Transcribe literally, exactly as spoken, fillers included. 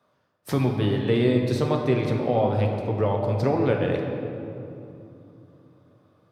för mobil. Det är ju inte som att det är liksom avhängt på bra kontroller direkt.